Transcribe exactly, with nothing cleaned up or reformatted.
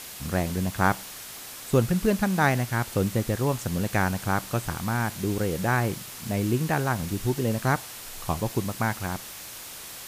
แรงด้วยนะครับส่วนเพื่อนๆท่านใดนะครับสนใจจะร่วมสนับสนุนรายการนะครับก็สามารถดูรายละเอียดได้ในลิงก์ด้านล่างของ YouTube ได้เลยนะครับขอบพระคุณมากๆครับ